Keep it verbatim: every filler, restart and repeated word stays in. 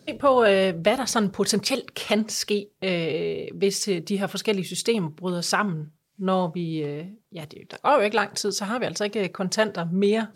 På, øh, hvad der sådan potentielt kan ske, øh, hvis øh, de her forskellige systemer bryder sammen, når vi, øh, ja, det, der går jo ikke lang tid, så har vi altså ikke kontanter mere